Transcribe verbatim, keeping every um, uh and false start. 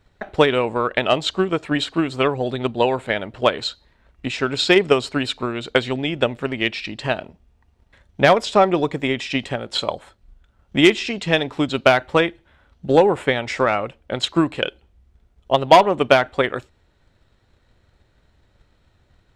plate over and unscrew the three screws that are holding the blower fan in place. Be sure to save those three screws as you'll need them for the H G ten. Now it's time to look at the H G ten itself. The H G ten includes a backplate, blower fan shroud, and screw kit. On the bottom of the backplate are